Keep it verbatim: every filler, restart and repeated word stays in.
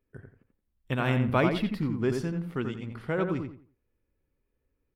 And I invite you to listen for the incredibly